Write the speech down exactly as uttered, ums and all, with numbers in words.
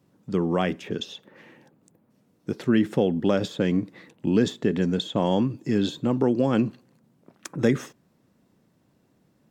the righteous. The threefold blessing listed in the psalm is, number one, they